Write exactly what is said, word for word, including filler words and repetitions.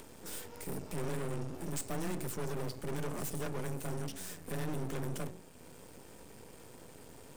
que pionero en, en España y que fue de los primeros hace ya cuarenta años en implementar